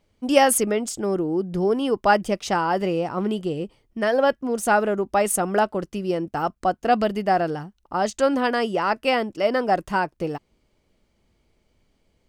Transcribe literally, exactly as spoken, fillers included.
India ಸಿಮೆಂಟ್ಸ್‌ನೋರು Dhoni ಉಪಾಧ್ಯಕ್ಷ ಆದ್ರೆ ಅವ್ನಿಗೆ ನಲವತ್ತಮೂರು ಸಾವಿರ ರೂಪಾಯಿ ಸಂಬ್ಳ ಕೊಡ್ತೀವಿ ಅಂತ ಪತ್ರ ಬರ್ದಿದಾರಲ, ಅಷ್ಟೊಂದ್ ಹಣ ಯಾಕೆ ಅಂತ್ಲೇ ನಂಗರ್ಥ ಆಗ್ತಿಲ್ಲ.